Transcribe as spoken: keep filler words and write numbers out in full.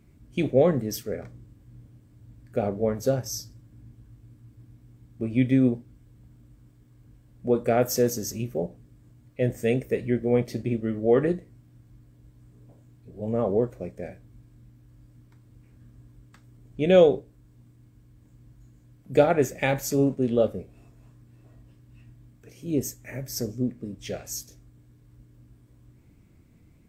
He warned Israel. God warns us. Will you do what God says is evil and think that you're going to be rewarded? It will not work like that. You know, God is absolutely loving, but he is absolutely just.